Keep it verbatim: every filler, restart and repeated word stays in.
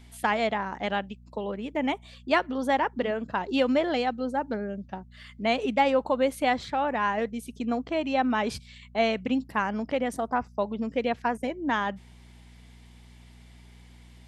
saia era, era de colorida, né? E a blusa era branca. E eu melei a blusa branca, né? E daí eu comecei a chorar. Eu disse que não queria mais é, brincar, não queria soltar fogos, não queria fazer nada.